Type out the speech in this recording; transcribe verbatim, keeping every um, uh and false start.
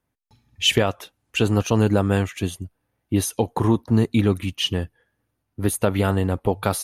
Świat, przeznaczony dla mężczyzn, jest okrutny i logiczny, wystawiany na pokaz